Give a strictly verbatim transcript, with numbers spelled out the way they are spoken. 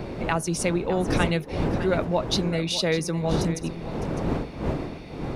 As you say, we all kind of grew up watching those shows and wanting to be